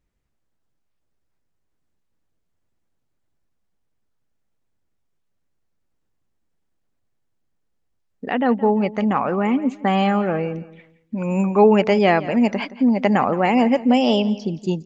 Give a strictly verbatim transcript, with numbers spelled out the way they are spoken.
Lỡ đâu gu người ta nội quá thì sao rồi? Ừ, gu người ta giờ bởi người ta thích, người ta nội quá, người ta thích mấy em chìm chìm